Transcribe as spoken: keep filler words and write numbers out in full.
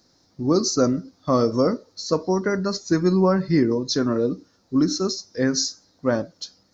Wilson, however, supported the Civil War hero General Ulysses S. Grant.